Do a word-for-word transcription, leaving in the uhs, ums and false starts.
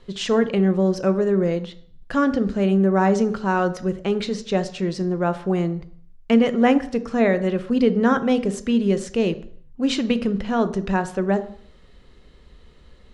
at short intervals over the ridge, contemplating the rising clouds with anxious gestures in the rough wind, and at length declared that if we did not make a speedy escape, we should be compelled to pass the rest